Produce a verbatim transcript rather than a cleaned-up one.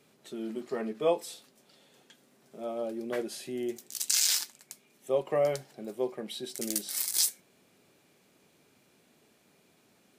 to loop around your belts. Uh, you'll notice here Velcro, and the Velcro system is